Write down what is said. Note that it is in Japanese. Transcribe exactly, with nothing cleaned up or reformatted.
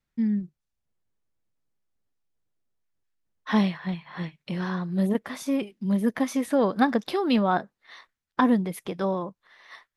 うん。はいはいはい。いやー、難しい、難しそう。なんか興味はあるんですけど、